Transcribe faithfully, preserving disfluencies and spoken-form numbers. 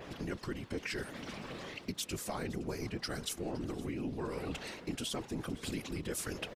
a pretty picture. It's to find a way to transform the real world into something completely different.